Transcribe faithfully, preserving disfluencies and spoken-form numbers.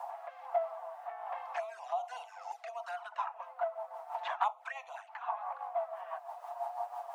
දිල්හාද ලෝකෙම දන්න තරුවක්. ජනප්‍රිය ගායිකාවක්.